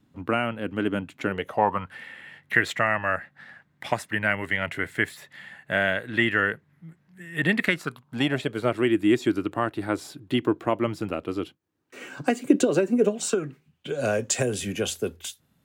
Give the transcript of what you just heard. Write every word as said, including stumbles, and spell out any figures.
Brown, Ed Miliband, Jeremy Corbyn, Keir Starmer, possibly now moving on to a fifth uh, leader. It indicates that leadership is not really the issue, that the party has deeper problems in that, does it? I think it does. I think it also uh, tells you just that